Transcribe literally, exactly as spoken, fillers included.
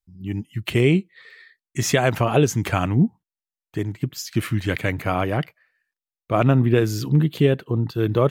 U K ist ja einfach alles ein Kanu. Den gibt es gefühlt ja kein Kajak. Bei anderen wieder ist es umgekehrt und in Deutschland